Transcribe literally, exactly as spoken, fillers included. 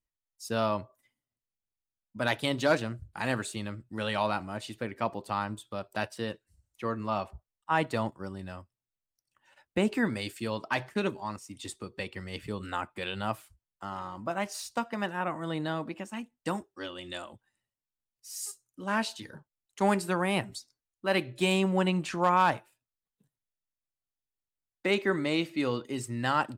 So, but I can't judge him. I never seen him really all that much. He's played a couple times, but that's it. Jordan Love, I don't really know. Baker Mayfield, I could have honestly just put Baker Mayfield not good enough. Um, but I stuck him in I don't really know because I don't really know. S- last year, joins the Rams. Led a game-winning drive. Baker Mayfield is not